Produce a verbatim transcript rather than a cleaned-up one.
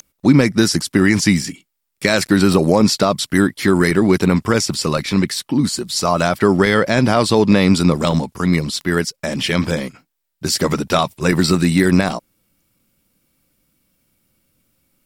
we make this experience easy. Caskers is a one-stop spirit curator with an impressive selection of exclusive, sought-after, rare, and household names in the realm of premium spirits and champagne. Discover the top flavors of the year now.